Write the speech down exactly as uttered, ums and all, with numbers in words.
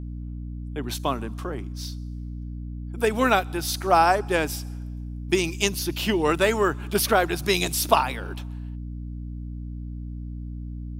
They responded in praise. They were not described as being insecure. They were described as being inspired.